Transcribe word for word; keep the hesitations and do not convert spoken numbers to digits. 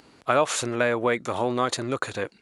I often lay awake the whole night and look at it.